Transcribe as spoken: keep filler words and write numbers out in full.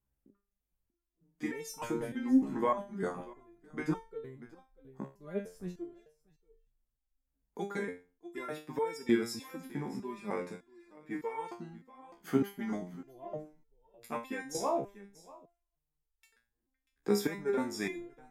Die nächsten fünf Minuten warten wir. Bitte? Du hältst es nicht durch. Okay. Ja, ich beweise dir, dass ich fünf Minuten durchhalte. Wir warten fünf Minuten. Ab jetzt. Das werden wir dann sehen.